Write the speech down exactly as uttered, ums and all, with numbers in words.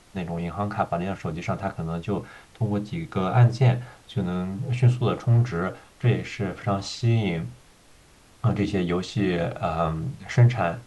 那种银行卡绑定到手机上，它可能就通过几个按键就能迅速的充值，这也是非常吸引啊这些游戏嗯生产